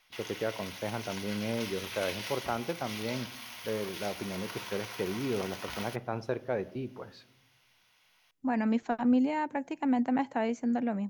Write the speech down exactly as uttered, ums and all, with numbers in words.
Lo que te aconsejan también ellos. O sea, es importante también eh, la opinión de tus seres queridos, las personas que están cerca de ti, pues. Bueno, mi familia prácticamente me está diciendo lo mismo.